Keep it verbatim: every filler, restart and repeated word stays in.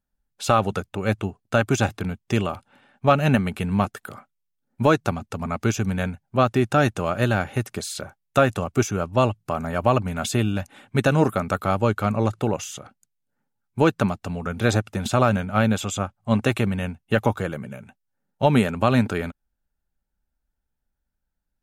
saavutettu etu tai pysähtynyt tila, vaan ennemminkin matka. Voittamattomana pysyminen vaatii taitoa elää hetkessä, taitoa pysyä valppaana ja valmiina sille, mitä nurkan takaa voikaan olla tulossa. Voittamattomuuden reseptin salainen ainesosa on tekeminen ja kokeileminen. Omien valintojen